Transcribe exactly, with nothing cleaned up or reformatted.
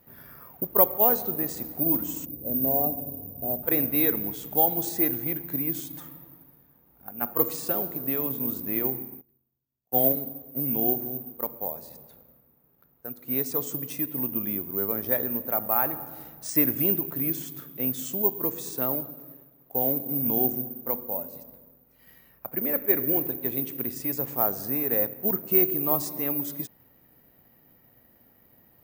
O propósito desse curso é nós aprendermos como servir Cristo na profissão que Deus nos deu com um novo propósito. Tanto que esse é o subtítulo do livro, o Evangelho no Trabalho, servindo Cristo em sua profissão com um novo propósito. A primeira pergunta que a gente precisa fazer é: por que que nós temos que